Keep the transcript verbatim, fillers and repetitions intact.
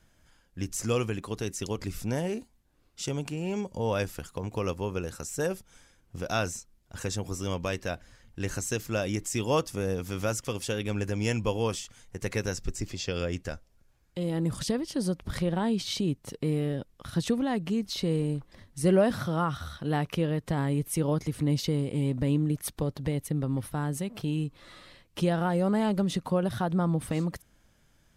לצלול ולקרוא את היצירות לפני שמגיעים, או ההפך, קודם כל לבוא ולהיחשף, ואז, אחרי שהם חוזרים הביתה, להיחשף ליצירות, ו- ואז כבר אפשר גם לדמיין בראש את הקטע הספציפי שראית. אני חושבת שזאת בחירה אישית. חשוב להגיד שזה לא הכרח להכיר את היצירות לפני שבאים לצפות בעצם במופע הזה, כי, כי הרעיון היה גם שכל אחד מהמופעים